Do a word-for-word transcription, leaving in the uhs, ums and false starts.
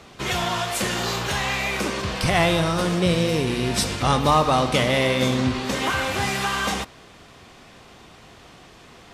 K-On! needs a mobile game.